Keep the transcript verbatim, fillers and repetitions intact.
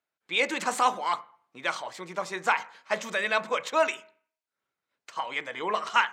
别对他撒谎！你的好兄弟到现在还住在那辆破车里。讨厌的流浪汉！